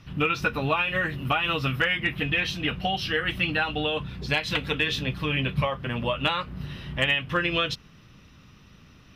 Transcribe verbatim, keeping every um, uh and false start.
Notice that the liner vinyl is in very good condition. The upholstery, everything down below is in excellent condition, including the carpet and whatnot. And then pretty much